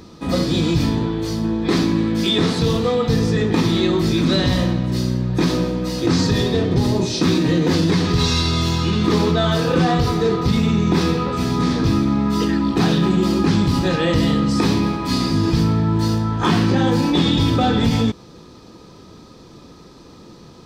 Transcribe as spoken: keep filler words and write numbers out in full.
Io sono l'esempio vivente che se ne può uscire, non arrenderti all'indifferenza, ai cannibali.